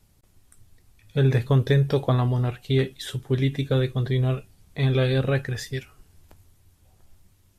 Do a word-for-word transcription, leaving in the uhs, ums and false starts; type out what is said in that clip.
El descontento con la monarquía y su política de continuar en la guerra crecieron.